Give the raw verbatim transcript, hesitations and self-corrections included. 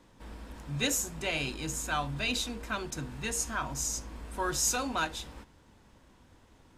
This day is salvation come to this house, for so much